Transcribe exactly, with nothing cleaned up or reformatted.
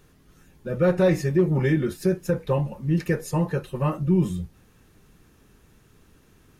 La bataille s'est déroulée le sept septembre mille quatre cent quatre-vingt-douze.